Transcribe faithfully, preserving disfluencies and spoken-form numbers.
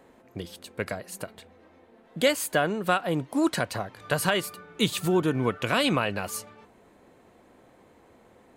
nicht begeistert. Gestern war ein guter Tag. Das heißt, ich wurde nur dreimal nass.